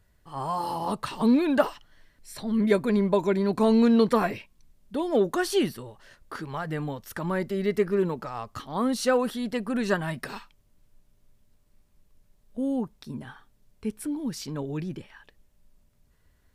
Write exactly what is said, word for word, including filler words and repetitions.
ああ、官軍だ。さんびゃくにんばかりの官軍の隊。だがおかしいぞ。熊でも捕まえて入れてくるのか、官車を引いてくるじゃないか。大きな鉄格子の檻である。